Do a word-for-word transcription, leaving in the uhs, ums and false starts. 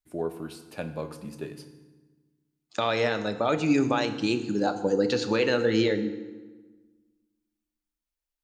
for for s- ten bucks these days. Oh yeah, and like, why would you even buy a GameCube at that point? Like, just wait another year.